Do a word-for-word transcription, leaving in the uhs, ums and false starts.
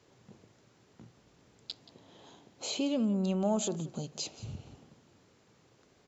фильм не может быть